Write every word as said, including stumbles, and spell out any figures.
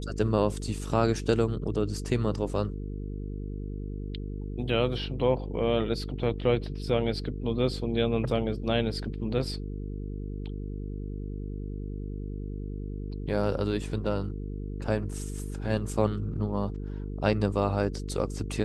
kommt halt immer auf die Fragestellung oder das Thema drauf an. Ja, das stimmt auch, weil es gibt halt Leute, die sagen, es gibt nur das und die anderen sagen, es, nein, es gibt nur das. Ja, also ich bin dann kein Fan von nur eine Wahrheit zu akzeptieren.